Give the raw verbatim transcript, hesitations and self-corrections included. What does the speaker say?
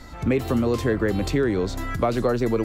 Made from military-grade materials, VisorGuard is able to